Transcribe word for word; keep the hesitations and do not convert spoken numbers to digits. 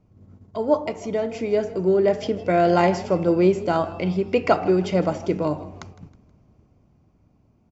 A work accident three years ago left him paralysed from the waist down and he picked up wheelchair basketball.